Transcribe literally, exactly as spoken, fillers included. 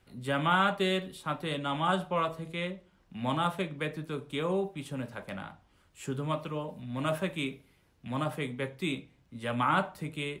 জামাতের সাথে নামাজ পড়া থেকে মুনাফিক ব্যতীত কেউ পিছনে থাকে না। শুধুমাত্র মুনাফিকই মুনাফিক ব্যক্তি জামাত থেকে